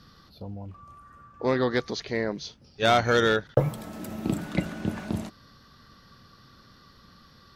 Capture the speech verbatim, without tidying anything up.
Someone. I wanna go get those cams. Yeah, I heard her.